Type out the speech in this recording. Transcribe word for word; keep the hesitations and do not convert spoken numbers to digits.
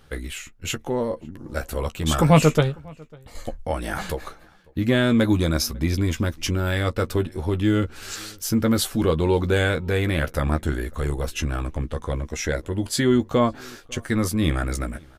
meg is. És akkor lett valaki és más. És akkor mondtad, hogy... Anyátok. Igen, meg ugyanezt a Disney is megcsinálja, tehát hogy, hogy szerintem ez fura dolog, de, de én értem, hát övék a jog, azt csinálnak, amit akarnak a saját produkciójukkal, csak én az nyilván ez nem